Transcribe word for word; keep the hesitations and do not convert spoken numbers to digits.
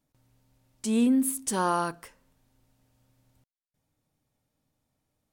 Dienstag.